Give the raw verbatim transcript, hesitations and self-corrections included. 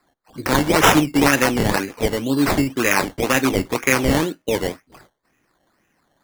Gaia sinplea denean edo modu sinplean erabil daitekeenean, hobe.